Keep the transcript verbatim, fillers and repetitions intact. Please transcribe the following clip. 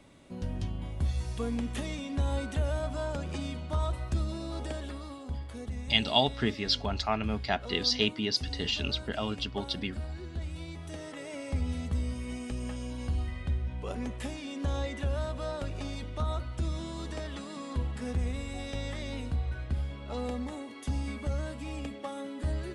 And all previous Guantanamo captives' habeas petitions were eligible to be